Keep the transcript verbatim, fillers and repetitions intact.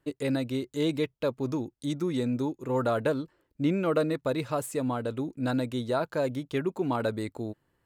ಎನಗೆ ಏಗೆಟ್ಟಪುದು ಇದು ಎಂದು ರೋಡಾಡಲ್ ನಿನ್ನೊಡನೆ ಪರಿಹಾಸ್ಯ ಮಾಡಲು ನನಗೆ ಯಾಕಾಗಿ ಕೆಡುಕು ಮಾಡಬೇಕು?